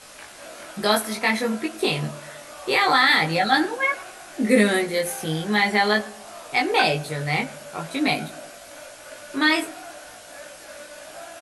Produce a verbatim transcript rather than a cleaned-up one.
Gosto de cachorro pequeno. E a Lari, ela não é grande assim, mas ela é médio, né? Porte médio. Mas